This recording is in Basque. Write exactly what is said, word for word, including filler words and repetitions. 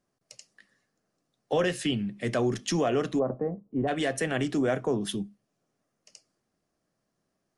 Ore fin eta urtsua lortu arte irabiatzen aritu beharko duzu.